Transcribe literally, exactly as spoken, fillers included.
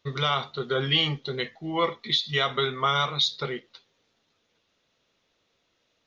Assemblato da Linton e Curtis di Albemarle Street.